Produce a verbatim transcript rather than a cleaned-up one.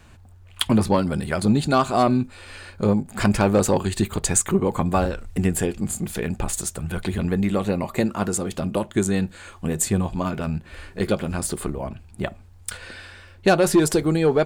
Und das wollen wir nicht. Also nicht nachahmen, ähm, kann teilweise auch richtig grotesk rüberkommen, weil in den seltensten Fällen passt es dann wirklich. Und wenn die Leute dann noch kennen, ah, das habe ich dann dort gesehen und jetzt hier nochmal, dann, ich glaube, dann hast du verloren. Ja. Ja, das hier ist der Guneo Web